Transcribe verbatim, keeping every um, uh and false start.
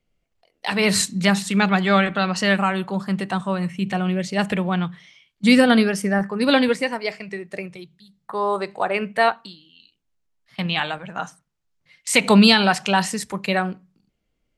A ver, ya soy más mayor, en plan, va a ser raro ir con gente tan jovencita a la universidad, pero bueno, yo he ido a la universidad. Cuando iba a la universidad había gente de treinta y pico, de cuarenta y genial, la verdad. Se comían las clases porque eran